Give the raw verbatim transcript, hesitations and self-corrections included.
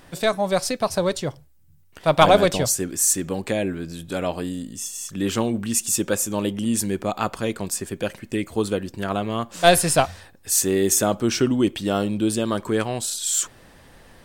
se faire renverser par sa voiture. Enfin, par ah, la voiture. Attends, c'est, c'est bancal. Alors, il, les gens oublient ce qui s'est passé dans l'église, mais pas après, quand il s'est fait percuter, Kroos va lui tenir la main. Ah, c'est ça. C'est, c'est un peu chelou. Et puis, il y a une deuxième incohérence.